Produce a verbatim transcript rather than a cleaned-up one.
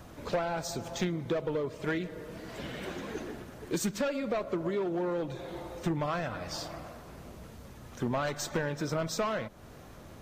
class of two thousand three is to tell you about the real world through my eyes, through my experiences, and I'm sorry.